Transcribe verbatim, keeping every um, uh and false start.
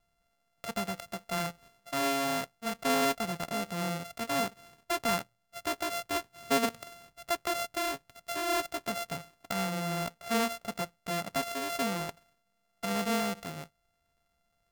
働くとか、そういう役の中でが多いと思うんですけど、なんか人として人としてそういう人としてあの話すことって私自身も学びないという